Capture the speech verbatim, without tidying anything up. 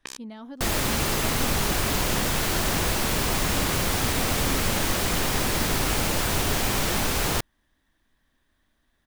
He now had